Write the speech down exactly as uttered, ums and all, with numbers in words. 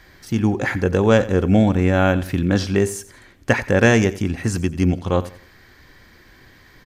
يمثل إحدى دوائر مونريال في المجلس تحت راية الحزب الديمقراطي.